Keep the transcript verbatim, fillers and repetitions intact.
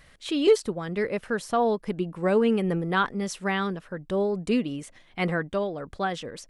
She used to wonder if her soul could be growing in the monotonous round of her dull duties and her duller pleasures.